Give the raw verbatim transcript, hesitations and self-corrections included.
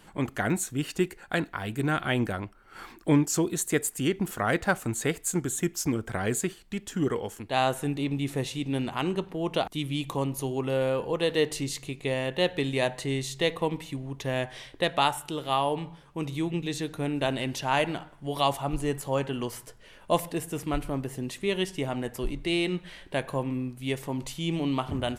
Und ganz wichtig, ein eigener Eingang. Und so ist jetzt jeden Freitag von sechzehn bis siebzehn Uhr dreißig die Türe offen. Da sind eben die verschiedenen Angebote, die Wii-Konsole oder der Tischkicker, der Billardtisch, der Computer, der Bastelraum, und die Jugendlichen können dann entscheiden, worauf haben sie jetzt heute Lust. Oft ist es manchmal ein bisschen schwierig, die haben nicht so Ideen, da kommen wir vom Team und machen dann